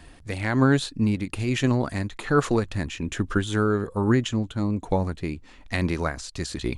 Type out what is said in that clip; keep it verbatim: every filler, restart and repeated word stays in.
The hammers need occasional and careful attention to preserve original tone quality and elasticity.